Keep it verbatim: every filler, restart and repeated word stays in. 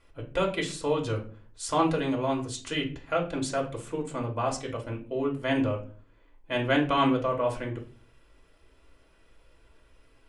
A Turkish soldier sauntering along the street helped himself to fruit from the basket of an old vendor and went on without offering to